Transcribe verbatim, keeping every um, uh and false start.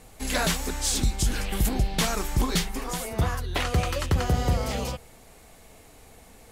Got it for cheap, fruit by the foot.